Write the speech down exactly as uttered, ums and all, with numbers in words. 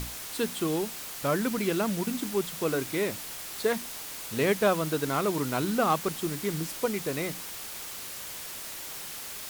சச்சோ, தள்ளுபடி எல்லாம் முடிஞ்சு போச்சு போல இருக்கே. ச்சே, லேட்டா வந்ததுனால ஒரு நல்ல ஆப்பர்ச்சுனிட்டியை மிஸ் பண்ணிட்டனே.